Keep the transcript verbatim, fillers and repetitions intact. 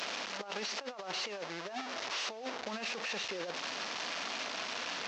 La resta de la seva vida fou una successió de